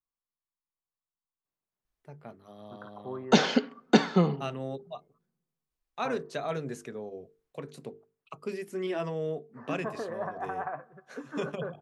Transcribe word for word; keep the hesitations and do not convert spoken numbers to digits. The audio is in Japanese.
たかなんかこういうなあの、ま、あるっちゃあるんですけど、これちょっと確実にあの、バレてしまうので。